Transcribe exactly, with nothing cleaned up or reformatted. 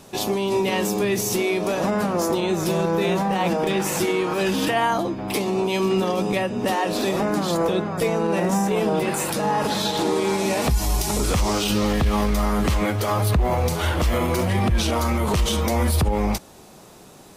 Меня спасибо, снизу ты так красиво. Жалко немного даже, что ты на семь лет старше. Завожу ее на огромный танцпол, в моем руке бежал, хочет мой ствол.